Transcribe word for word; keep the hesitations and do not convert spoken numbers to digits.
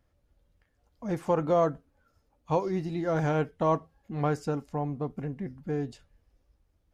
I forgot how easily I had taught myself from the printed page.